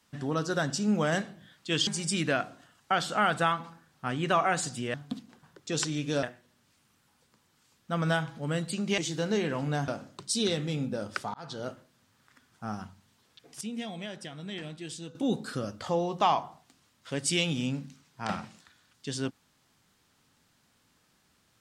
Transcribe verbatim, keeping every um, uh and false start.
读了这段经文，就是申记的二十二章啊一到二十节，就是一个。那么呢，我们今天学习的内容呢，诫命的法则啊。今天我们要讲的内容就是不可偷盗和奸淫啊，就是